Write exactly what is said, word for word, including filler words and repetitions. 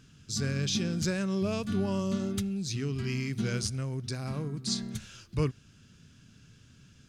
Possessions and loved ones you'll leave, there's no doubt. But